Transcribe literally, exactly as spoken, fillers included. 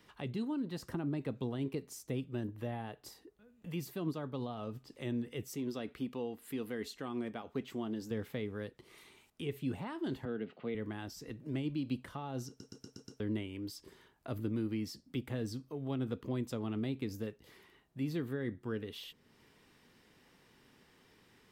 I do want to just kind of make a blanket statement that these films are beloved, and it seems like people feel very strongly about which one is their favorite. If you haven't heard of Quatermass, it may be because of their names of the movies, because one of the points I want to make is that these are very British.